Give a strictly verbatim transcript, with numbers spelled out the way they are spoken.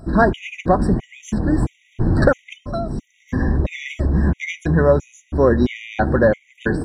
Hi, boxing, please. Heroes for the for the